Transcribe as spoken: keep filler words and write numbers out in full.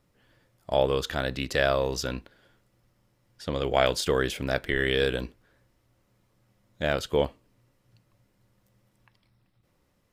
all those kind of details and some of the wild stories from that period. And yeah, it was cool.